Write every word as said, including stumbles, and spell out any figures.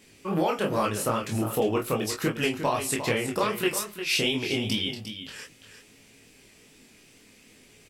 want Afghanistan to move forward from its crippling past sectarian conflicts, shame indeed.